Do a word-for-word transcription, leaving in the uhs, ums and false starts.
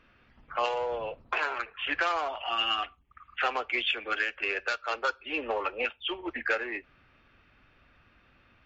어 기타 아 사마 게이션벌에 대다 간다 디노랑에 수디가리